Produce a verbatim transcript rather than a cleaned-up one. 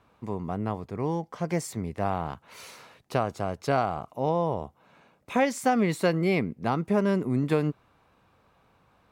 한번 만나보도록 하겠습니다. 자, 자, 자, 어, 팔삼일사 님, 남편은 운전